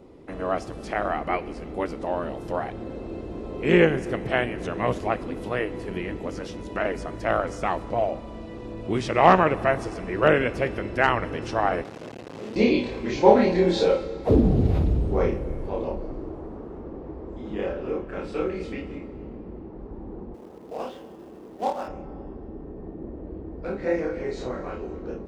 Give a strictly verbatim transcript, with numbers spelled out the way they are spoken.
the rest of Terra about this inquisitorial threat. He and his companions are most likely fleeing to the Inquisition's base on Terra's south pole. We should arm our defenses and be ready to take them down if they try. Indeed, we should probably do so. Wait, hold on. Yeah, look, Custody speaking. What? Why? Okay, okay, sorry, my lord, but